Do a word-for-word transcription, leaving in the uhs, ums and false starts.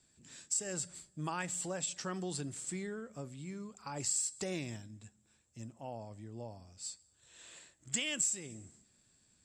says, my flesh trembles in fear of you. I stand in awe of your laws. Dancing